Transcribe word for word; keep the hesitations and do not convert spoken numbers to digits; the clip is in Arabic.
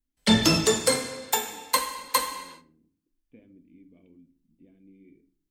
تعمل ايه بقى؟ يعني